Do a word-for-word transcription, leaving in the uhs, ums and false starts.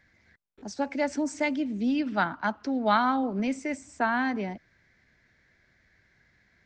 A sua criação segue viva, atual, necessária.